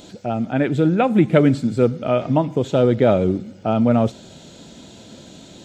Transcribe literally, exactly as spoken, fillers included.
Um, and it was a lovely coincidence a, a month or so ago um, when I was